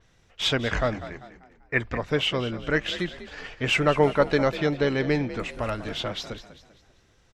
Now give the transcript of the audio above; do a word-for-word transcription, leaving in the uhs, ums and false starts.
semejante. El proceso del Brexit es una concatenación de elementos para el desastre.